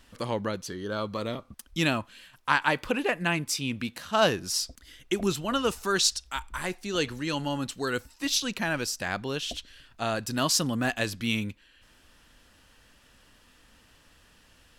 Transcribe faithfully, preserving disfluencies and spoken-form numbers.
the home run to, you know, but, uh, you know, I, I put it at nineteen because it was one of the first, I, I feel like, real moments where it officially kind of established uh, Dinelson Lamet as being